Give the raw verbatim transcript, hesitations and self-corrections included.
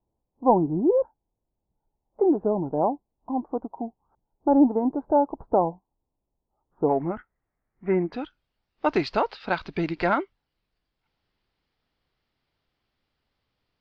Woon je hier? In de zomer wel, antwoordt de koe, maar in de winter sta ik op stal. Zomer, winter, wat is dat? Vraagt de pelikaan.